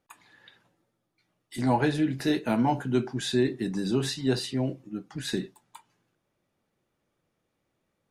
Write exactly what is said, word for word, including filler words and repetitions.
Il en résultait un manque de poussée et des oscillations de poussée.